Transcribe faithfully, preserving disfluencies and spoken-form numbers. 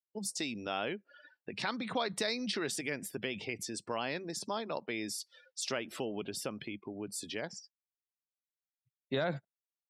Wolves team, though, that can be quite dangerous against the big hitters, Brian. This might not be as straightforward as some people would suggest. Yeah,